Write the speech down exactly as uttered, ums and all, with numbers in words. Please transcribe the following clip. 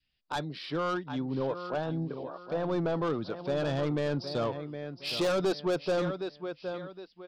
I'm sure you I'm know sure a friend you know or a family member who's a fan of Hangman, so Hangman, so share this with them. Share this with them.